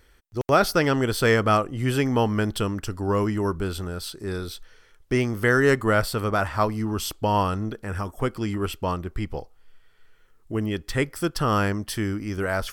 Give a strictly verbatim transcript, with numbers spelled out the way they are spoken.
The last thing I'm going to say about using momentum to grow your business is being very aggressive about how you respond and how quickly you respond to people. When you take the time to either ask